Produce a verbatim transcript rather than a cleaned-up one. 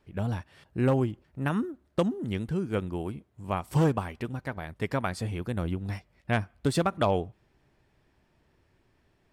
Đó là lôi, nắm, túm những thứ gần gũi và phơi bày trước mắt các bạn, thì các bạn sẽ hiểu cái nội dung ngay. Ha, tôi sẽ bắt đầu